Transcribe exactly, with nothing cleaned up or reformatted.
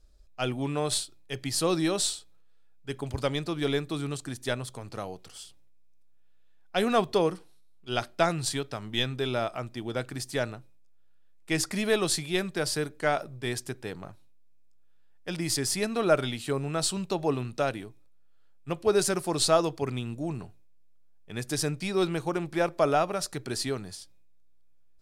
algunos episodios de comportamientos violentos de unos cristianos contra otros. Hay un autor, Lactancio, también de la antigüedad cristiana, que escribe lo siguiente acerca de este tema. Él dice: siendo la religión un asunto voluntario, no puede ser forzado por ninguno. En este sentido es mejor emplear palabras que presiones.